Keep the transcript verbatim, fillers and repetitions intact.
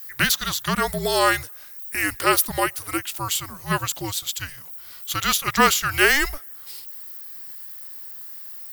You basically just go down the line and pass the mic to the next person or whoever's closest to you. So just address your name,